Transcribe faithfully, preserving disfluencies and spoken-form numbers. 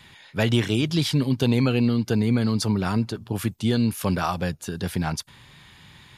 weil die redlichen Unternehmerinnen und Unternehmer in unserem Land profitieren von der Arbeit der Finanzpolitik.